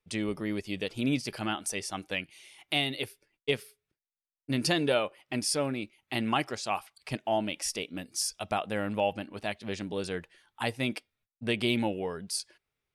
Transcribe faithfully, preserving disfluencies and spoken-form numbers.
do agree with you that he needs to come out and say something. And if if Nintendo and Sony and Microsoft can all make statements about their involvement with Activision Blizzard, I think the Game Awards